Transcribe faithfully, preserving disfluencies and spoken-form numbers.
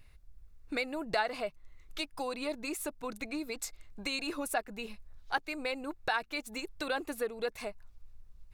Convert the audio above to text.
ਮੈਨੂੰ ਡਰ ਹੈ ਕੀ ਕੋਰੀਅਰ ਦੀ ਸਪੁਰਦਗੀ ਵਿੱਚ ਦੇਰੀ ਹੋ ਸਕਦੀ ਹੈ, ਅਤੇ ਮੈਨੂੰ ਪੈਕੇਜ ਦੀ ਤੁਰੰਤ ਜ਼ਰੂਰਤ ਹੈ।